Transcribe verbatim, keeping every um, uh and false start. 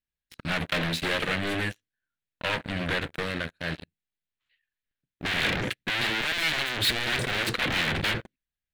Marta Lucía Ramírez o Humberto de la Calle.